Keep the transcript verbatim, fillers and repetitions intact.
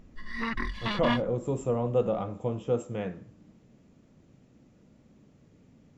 a crowd had also surrounded the unconscious man